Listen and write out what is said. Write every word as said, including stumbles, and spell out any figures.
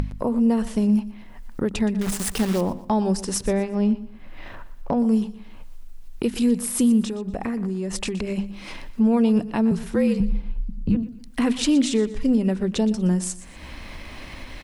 "Oh, nothing," returned Missus Kendall, almost despairingly. "Only, if you had seen Joe Bagley yesterday morning, I'm afraid you'd have changed your opinion of her gentleness.